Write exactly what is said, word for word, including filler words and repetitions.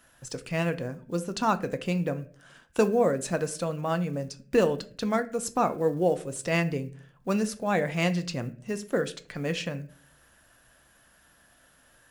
West of Canada was the talk of the kingdom. The wards had a stone monument built to mark the spot where Wolfe was standing when the squire handed him his first commission.